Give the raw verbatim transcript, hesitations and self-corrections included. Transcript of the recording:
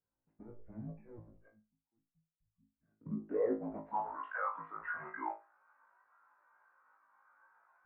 Died when the perimeter's markers century ago.